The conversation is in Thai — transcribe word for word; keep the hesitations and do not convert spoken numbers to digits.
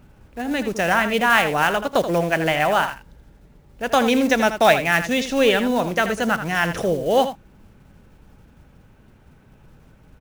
แล้วทำไมกูจะได้ไม่ได้วะเราก็ตกลงกันแล้วอะแล้วตอนนี้มึงจะมาต่อยงานช่วยๆแล้วมึงบอกมึงจะเอาไปสมัครงานโถ